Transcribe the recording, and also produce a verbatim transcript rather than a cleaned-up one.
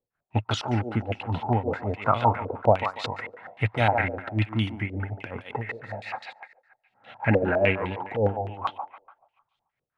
Mutta Skulppikin huomasi, että aurinko paistoi ja kääriutui tiiviimmin peitteeseensä. Hänellä ei ollut koulua.